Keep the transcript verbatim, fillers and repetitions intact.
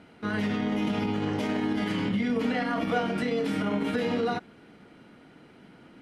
You never did something like